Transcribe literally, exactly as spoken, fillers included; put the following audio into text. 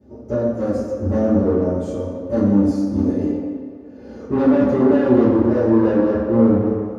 Ezt vándorlása egész idején. Ugye meg kell eljöjjük lehullani a polva,